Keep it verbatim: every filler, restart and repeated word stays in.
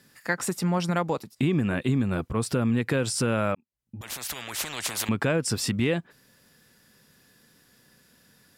как с этим можно работать. Именно, именно. Просто, мне кажется, большинство мужчин очень замыкаются в себе.